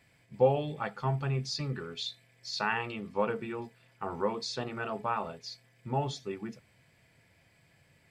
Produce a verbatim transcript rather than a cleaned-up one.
Ball accompanied singers, sang in vaudeville and wrote sentimental ballads, mostly with